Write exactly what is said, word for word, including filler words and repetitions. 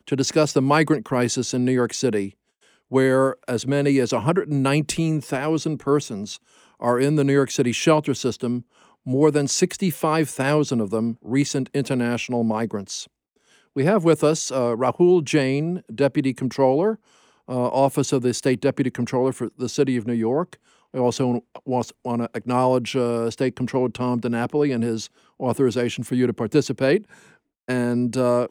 to discuss the migrant crisis in New York City, where as many as one hundred nineteen thousand persons are in the New York City shelter system, more than sixty-five thousand of them recent international migrants. We have with us uh, Rahul Jain, Deputy Comptroller, uh, Office of the State Deputy Comptroller for the City of New York. I also want to acknowledge uh, State Comptroller Tom DiNapoli and his authorization for you to participate. And uh,